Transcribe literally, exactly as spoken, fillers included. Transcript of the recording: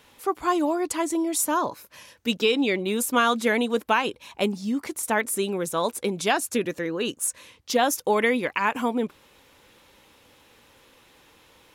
for prioritizing yourself. Begin your new smile journey with Byte, and you could start seeing results in just two to three weeks. Just order your at-home... Imp-